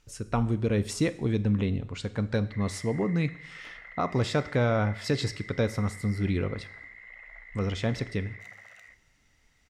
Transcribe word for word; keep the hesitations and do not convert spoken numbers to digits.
Там выбирай все уведомления, потому что контент у нас свободный, а площадка всячески пытается нас цензурировать. Возвращаемся к теме.